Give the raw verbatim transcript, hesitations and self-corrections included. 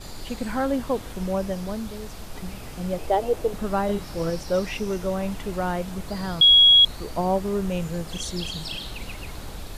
She could hardly hope for more than one day's hunting, and yet that had been provided for as though she were going to ride with the hound through all the remainder of the season.